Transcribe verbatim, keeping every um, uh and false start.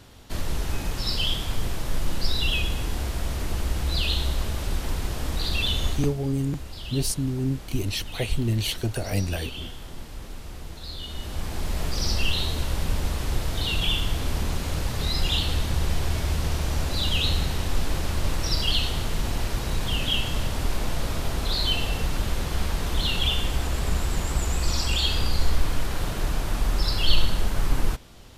Die Regierungen müssen nun die entsprechenden Schritte einleiten.